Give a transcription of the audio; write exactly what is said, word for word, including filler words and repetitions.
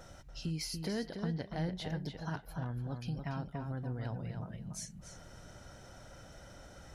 He stood on the edge of the platform looking out over the railway lines.